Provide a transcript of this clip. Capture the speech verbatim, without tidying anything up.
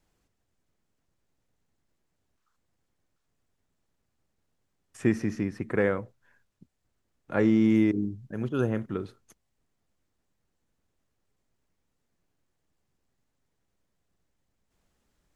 Sí, sí, sí, sí creo. Hay, hay muchos ejemplos.